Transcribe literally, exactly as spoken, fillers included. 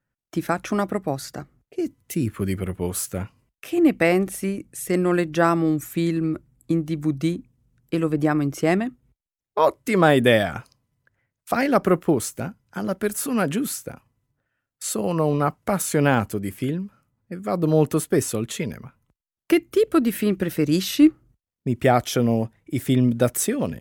Ti faccio una proposta. Che tipo di proposta? Che ne pensi se noleggiamo un film in D V D e lo vediamo insieme? Ottima idea! Fai la proposta alla persona giusta. Sono un appassionato di film e vado molto spesso al cinema. Che tipo di film preferisci? Mi piacciono i film d'azione,